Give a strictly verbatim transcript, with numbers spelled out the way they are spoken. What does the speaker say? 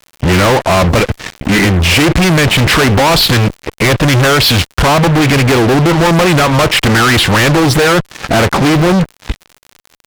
You know, uh, but and J P mentioned Trey Boston. Anthony Harris is probably going to get a little bit more money, not much. Demarius Randall's there out of Cleveland.